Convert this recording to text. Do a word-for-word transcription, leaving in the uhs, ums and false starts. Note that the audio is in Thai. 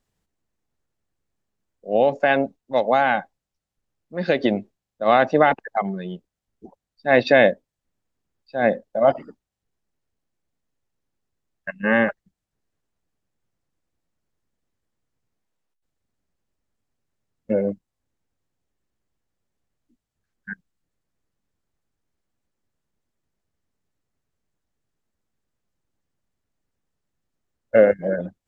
โอ้แฟนบอกว่าไม่เคยกินแต่ว่าที่บ้านเคยทำอะไรอย่างงี้ใช่ใช่ใช่แต่ว่าอ่าเออเออเออ